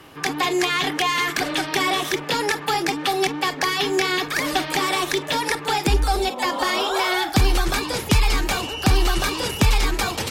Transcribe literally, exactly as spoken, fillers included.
Esta narga, los carajitos no pueden con esta vaina. Los carajitos no pueden con esta vaina. Con mi mamá tú sí eres lambón, con mi mamá tú sí eres lambón.